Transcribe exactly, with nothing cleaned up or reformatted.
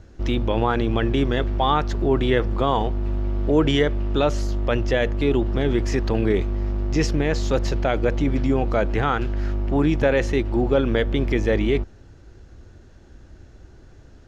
भवानी मंडी में पाँच O D F गांव O D F plus panchayat के रूप में विकसित होंगे, जिसमें स्वच्छता गतिविधियों का ध्यान पूरी तरह से गूगल मैपिंग के जरिए